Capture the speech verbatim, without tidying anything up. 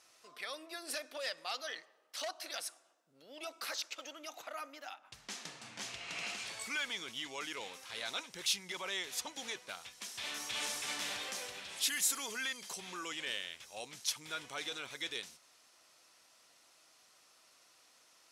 병균세포의 막을 터뜨려서 무력화시켜주는 역할을 합니다. 플레밍은 이 원리로 다양한 백신 개발에 성공했다. 실수로 흘린 콧물로 인해 엄청난 발견을 하게 된